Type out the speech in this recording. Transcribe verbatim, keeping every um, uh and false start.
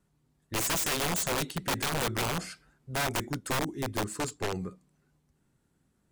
Les assaillants sont équipés d'armes blanches, dont des couteaux et de fausses bombes.